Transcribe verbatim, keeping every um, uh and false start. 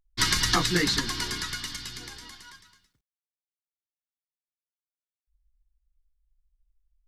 House Nation.